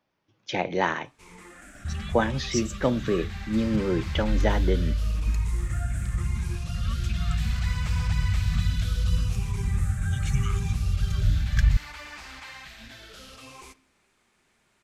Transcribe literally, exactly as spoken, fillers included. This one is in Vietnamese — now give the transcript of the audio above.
chạy lại, quán xuyến công việc như người trong gia đình.